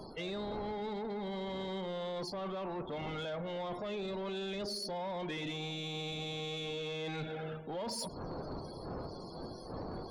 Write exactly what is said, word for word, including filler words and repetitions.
إن صبرتم لهو خير للصابرين.